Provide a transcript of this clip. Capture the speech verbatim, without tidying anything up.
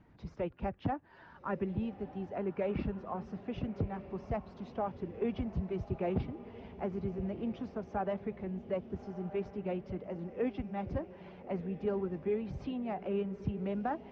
to state capture. I believe that these allegations are sufficient enough for SAPS to start an urgent investigation, as it is in the interest of South Africans that this is investigated as an urgent matter, as we deal with a very senior A N C member.